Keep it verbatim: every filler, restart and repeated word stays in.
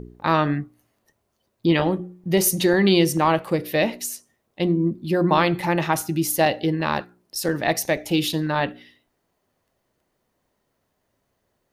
Um, you know, this journey is not a quick fix, and your mind kind of has to be set in that sort of expectation that